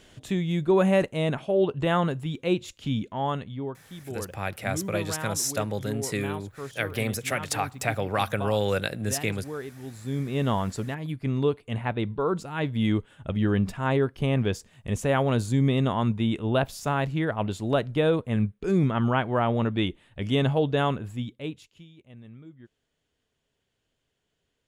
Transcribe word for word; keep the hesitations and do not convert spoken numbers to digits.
to you go ahead and hold down the H key on your keyboard. This podcast, Move but I just kind of stumbled into our games that tried to talk, tackle rock and roll, and, and this That's game was where it will zoom in on. So now you can look and have a bird's eye view of your entire canvas. And say I want to zoom in on the left side here, I'll just let go, and boom, I'm right where I want to be. Again, hold down the H key and then move your